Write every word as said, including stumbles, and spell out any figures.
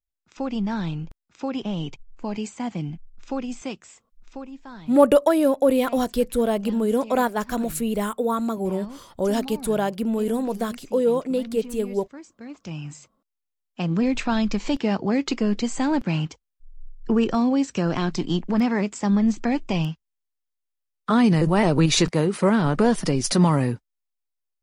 forty-nine, forty-eight, forty-seven, forty-six, forty-five. Mondo oyo uria uhakitwo rangi muiro urathaka mubira wa maguru oyo uhakitwo rangi muiro muthaki oyo ni ikitie guo. And we're trying to figure out where to go to celebrate. We always go out to eat whenever it's someone's birthday. I know where we should go for our birthdays tomorrow.